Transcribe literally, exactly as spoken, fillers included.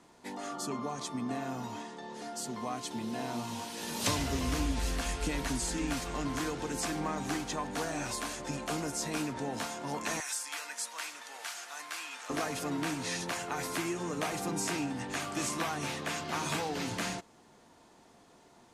So watch me now, so watch me now. Unbelief, can't conceive, unreal, but it's in my reach. I'll grasp the unattainable, I'll ask the unexplainable. I need a life unleashed, I feel a life unseen. This light I hold